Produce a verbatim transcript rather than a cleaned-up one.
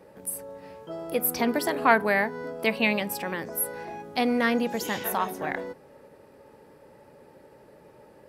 It's ten percent hardware, their hearing instruments, and ninety percent software.